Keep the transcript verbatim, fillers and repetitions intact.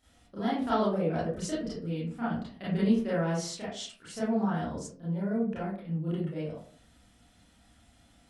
The land fell away rather precipitately in front, and beneath their eyes stretched for several miles a narrow, dark, and wooded vale.